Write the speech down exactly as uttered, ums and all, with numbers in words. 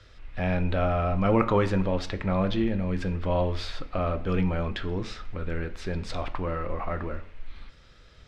And uh, my work always involves technology and always involves uh, building my own tools, whether it's in software or hardware.